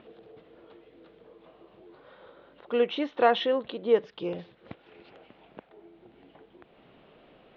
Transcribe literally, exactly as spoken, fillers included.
включи страшилки детские